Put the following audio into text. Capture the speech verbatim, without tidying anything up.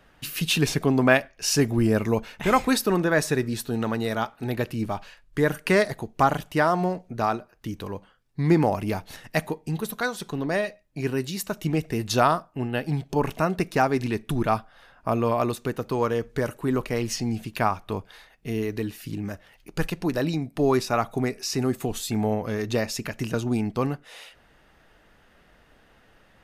difficile secondo me seguirlo, però questo non deve essere visto in una maniera negativa, perché ecco, partiamo dal titolo, memoria. Ecco, in questo caso secondo me il regista ti mette già un'importante chiave di lettura allo, allo spettatore per quello che è il significato eh, del film, perché poi da lì in poi sarà come se noi fossimo eh, Jessica, Tilda Swinton,